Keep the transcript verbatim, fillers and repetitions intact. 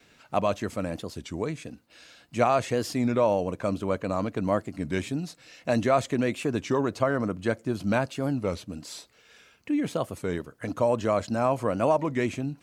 about your financial situation. Josh has seen it all when it comes to economic and market conditions, and Josh can make sure that your retirement objectives match your investments. Do yourself a favor and call Josh now for a no-obligation,